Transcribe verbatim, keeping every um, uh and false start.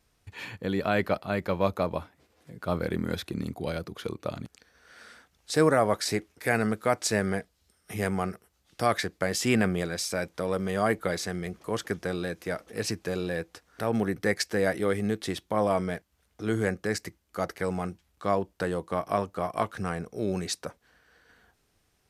Eli aika, aika vakava kaveri myöskin niin kuin ajatukseltaan. Seuraavaksi käännämme katseemme hieman taaksepäin siinä mielessä, että olemme jo aikaisemmin kosketelleet ja esitelleet Talmudin tekstejä, joihin nyt siis palaamme lyhyen tekstikatkelman kautta, joka alkaa Aknain uunista.